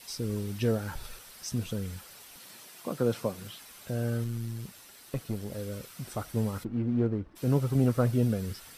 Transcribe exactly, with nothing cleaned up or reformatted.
seu Giraffe, se não estou em erro. De qualquer das formas, um, aquilo era de facto um máfia. E eu digo, eu nunca comi no Frankie and Benny's,